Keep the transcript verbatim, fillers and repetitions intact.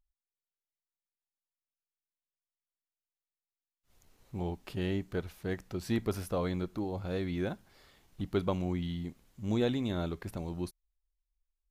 Ok, perfecto. Sí, pues estaba viendo tu hoja de vida y pues va muy, muy alineada a lo que estamos buscando.